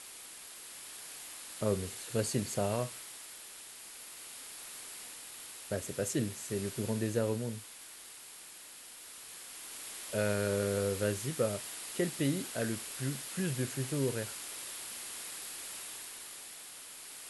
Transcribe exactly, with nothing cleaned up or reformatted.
Oh, mais c'est facile, Sahara. Bah, c'est facile, c'est le plus grand désert au monde. Euh, vas-y, bah, quel pays a le plus, plus de fuseaux horaires?